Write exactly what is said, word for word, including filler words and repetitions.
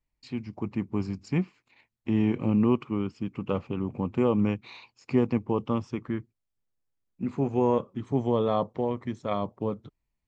c'est du côté positif et un autre, euh, c'est tout à fait le contraire. Mais ce qui est important, c'est que il faut voir, il faut voir l'apport que ça apporte